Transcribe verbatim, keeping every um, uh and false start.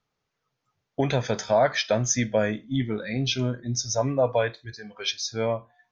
Unter Vertrag stand sie bei Evil Angel in Zusammenarbeit mit dem Regisseur